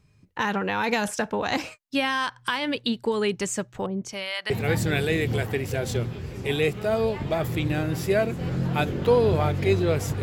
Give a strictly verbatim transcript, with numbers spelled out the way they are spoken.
I don't know. I got to step away. Yeah, I am equally disappointed. A través de una ley de clusterización, el Estado va a financiar a todos aquellos